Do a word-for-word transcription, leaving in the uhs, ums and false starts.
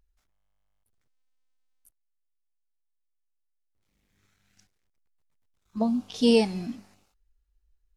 Mungkin.